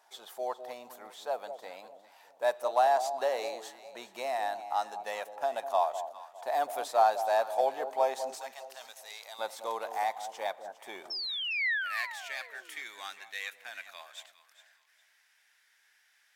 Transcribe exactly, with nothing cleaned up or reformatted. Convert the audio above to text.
verses fourteen through seventeen, that the last days began on the day of Pentecost. To emphasize that, hold your place in Second Timothy, and let's go to Acts chapter two. In Acts chapter two, on the day of Pentecost.